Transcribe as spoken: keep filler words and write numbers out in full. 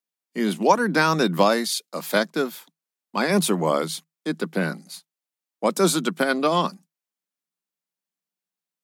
Is watered-down advice effective? My answer was, it depends. What does it depend on?